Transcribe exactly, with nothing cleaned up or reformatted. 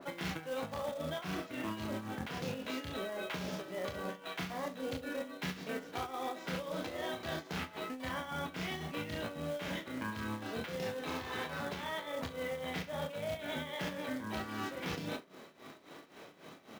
to hold on to. I need you, I need you. It's all so different now with you. Every time I rise again.